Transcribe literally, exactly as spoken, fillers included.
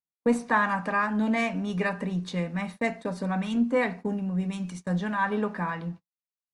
Quest'anatra non è migratrice, ma effettua solamente alcuni movimenti stagionali locali.